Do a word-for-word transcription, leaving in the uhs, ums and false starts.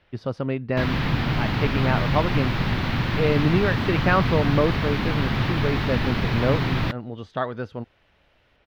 You saw so many Dems uh, taking out Republicans. In the New York City Council, most races, and there's two races I think to note, and we'll just start with this one.